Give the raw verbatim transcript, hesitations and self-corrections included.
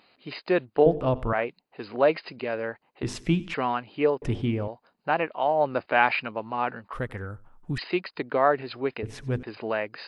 He stood bolt upright, his legs together, his feet drawn heel to heel, not at all in the fashion of a modern cricketer who seeks to guard his wickets with his legs.